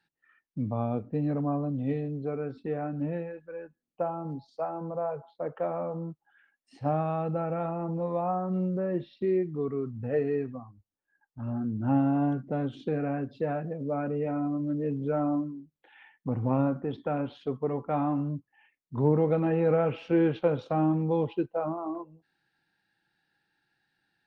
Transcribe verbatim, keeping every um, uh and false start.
Bhakti nirmalam hinjarasya nivrittam samraksakam sadaram vandashi gurudevam anata shiracharya varyam nijam gurvatishta suprokam guru ganayira shisha sambhushitam